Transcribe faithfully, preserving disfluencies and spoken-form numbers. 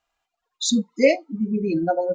S'obté dividint la